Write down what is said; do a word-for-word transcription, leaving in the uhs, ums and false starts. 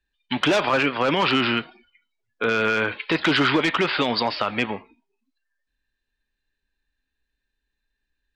Donc là, vraiment, je... je euh, peut-être que je joue avec le feu en faisant ça, mais bon.